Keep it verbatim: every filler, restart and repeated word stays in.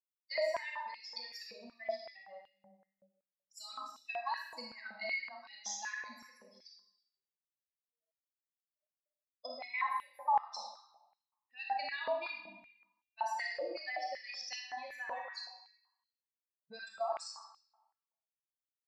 Deshalb will ich ihr zu ihrem Recht verhelfen. Sonst verpasst sie mir am Ende noch einen Schlag ins Gesicht. Und der Herr führt fort. Hört genau hin, was der ungerechte Richter hier sagt. Wird Gott